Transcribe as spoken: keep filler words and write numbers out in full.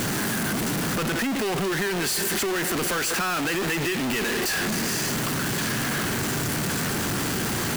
But the people who are hearing this story for the first time, they, they didn't get it.